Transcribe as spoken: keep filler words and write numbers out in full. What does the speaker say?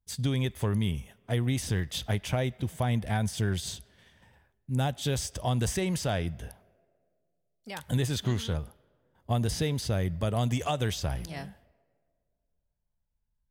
It's doing it for me. I research. I try to find answers, not just on the same side. Yeah. And this is crucial. Mm-hmm. On the same side, but on the other side. Yeah.